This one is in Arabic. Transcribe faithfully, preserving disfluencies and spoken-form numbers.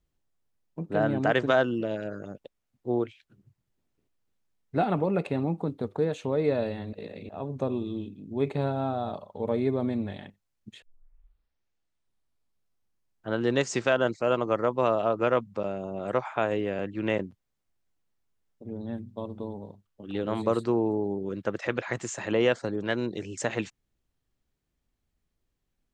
لا ممكن هي انت عارف ممكن. بقى القول. لا انا بقول لك هي ممكن تبقية شوية يعني، افضل وجهة قريبة منا يعني. مش انا اللي نفسي فعلا فعلا اجربها اجرب آه، اروحها هي اليونان. اليونان برضو مكان اليونان لذيذ. برضو، انت بتحب الحاجات الساحلية، فاليونان الساحل